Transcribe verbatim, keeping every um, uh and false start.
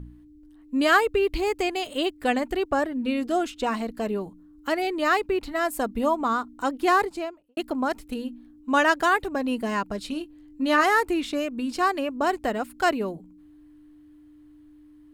ન્યાયપીઠે તેને એક ગણતરી પર નિર્દોષ જાહેર કર્યો અને ન્યાયપીઠના સભ્યોમાં અગિયાર જેમ એક મતથી મડાગાંઠ બની ગયા પછી ન્યાયાધીશે બીજાને બરતરફ કર્યો.